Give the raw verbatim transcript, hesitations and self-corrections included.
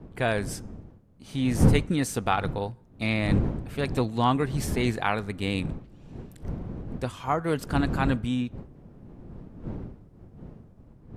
because he's taking a sabbatical, and I feel like the longer he stays out of the game, the harder it's gonna kind of be